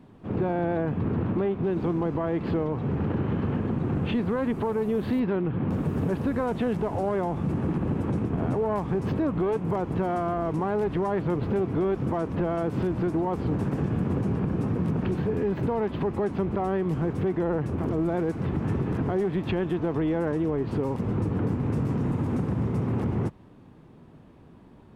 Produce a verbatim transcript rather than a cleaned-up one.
the maintenance on my bike, so she's ready for the new season. I still gotta change the oil. Uh, well, it's still good, but uh, mileage wise I'm still good, but uh, since it was in storage for quite some time, I figure I'll let it. I usually change it every year anyway, so